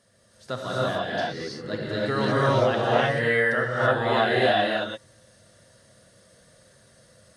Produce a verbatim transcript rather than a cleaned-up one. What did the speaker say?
Stuff like that. Yeah, yeah. Like the girl, girl, black hair, dark hair, yeah, yeah.